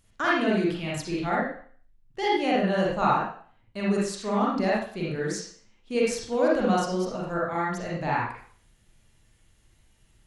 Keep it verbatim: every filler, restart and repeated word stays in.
I know you can, sweetheart. Then he had another thought, and with strong, deft fingers, he explored the muscles of her arms and back.